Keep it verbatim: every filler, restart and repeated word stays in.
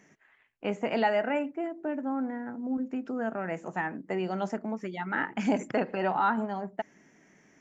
Este, la de Rey que perdona multitud de errores. O sea, te digo, no sé cómo se llama, este, pero ay, no, está